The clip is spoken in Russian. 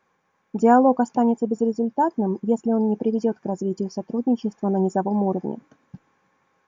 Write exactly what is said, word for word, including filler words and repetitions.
Диалог останется безрезультатным, если он не приведет к развитию сотрудничества на низовом уровне.